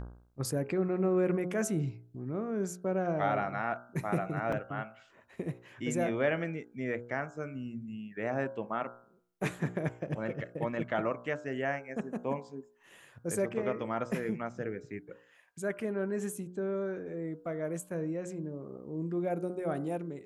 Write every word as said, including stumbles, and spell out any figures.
O sea que uno no duerme casi, uno es para... Para nada, para nada, hermano. O Y ni sea, duerme, ni, ni descansa, ni, ni deja de tomar, porque con el, ca- con el calor que hace allá en ese entonces, o sea eso toca que, tomarse una cervecita. o sea que no necesito eh, pagar estadía, sino un lugar donde bañarme.